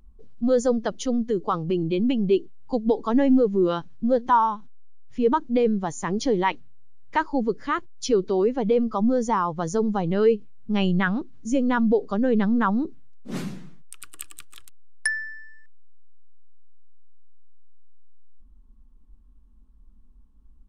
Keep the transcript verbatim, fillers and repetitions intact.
Mưa dông tập trung từ Quảng Bình đến Bình Định, cục bộ có nơi mưa vừa, mưa to. Phía Bắc đêm và sáng trời lạnh. Các khu vực khác, chiều tối và đêm có mưa rào và dông vài nơi, ngày nắng, riêng Nam Bộ có nơi nắng nóng.